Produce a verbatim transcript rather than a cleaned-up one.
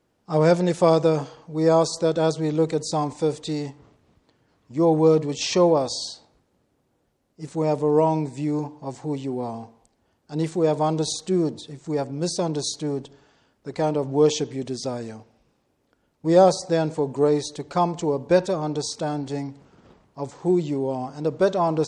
Our Heavenly Father, we ask that as we look at Psalm fifty, your word would show us if we have a wrong view of who you are, and if we have understood, if we have misunderstood the kind of worship you desire. We ask then for grace to come to a better understanding of who you are and a better understanding